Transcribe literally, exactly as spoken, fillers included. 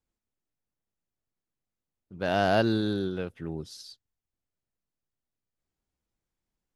بأقل فلوس.